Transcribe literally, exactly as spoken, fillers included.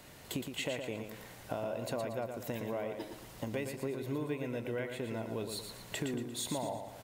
keep checking uh, until I got the thing right. And basically it was moving in the direction that was too small.